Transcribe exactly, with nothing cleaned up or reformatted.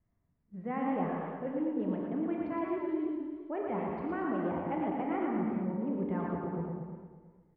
Zaria birni ne mai ɗimbin tarihi wanda ta mamaye aƙalla ƙananan hukumomi guda uku.